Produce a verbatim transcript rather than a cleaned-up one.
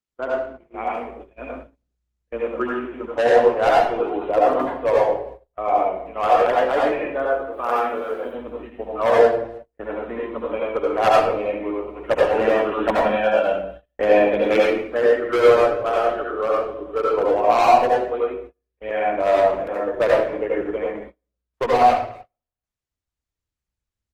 that's not intent. And the breach of all the absolute government. So, uh, you know, I, I, I think that's a sign that I think the people know and have seen some of the things that are happening with a couple of members coming in and, and, and they made it good. Last year for us was a bit of a one-off, hopefully, and, uh, and are expecting bigger things from us.